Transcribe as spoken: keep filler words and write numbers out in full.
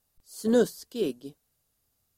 snuskig